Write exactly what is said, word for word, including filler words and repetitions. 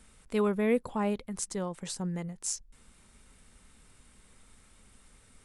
They were very quiet and still for some minutes.